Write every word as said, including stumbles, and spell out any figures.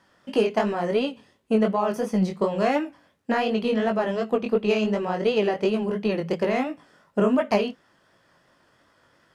ஏற்ற மாதிரி இந்த பால்ஸை செஞ்சுக்கோங்க. நான் இன்றைக்கி நல்லா பாருங்கள் குட்டி குட்டியாக இந்த மாதிரி எல்லாத்தையும் உருட்டி எடுத்துக்கிறேன். ரொம்ப டைட்